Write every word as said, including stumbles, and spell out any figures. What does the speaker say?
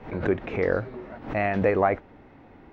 good care, and they like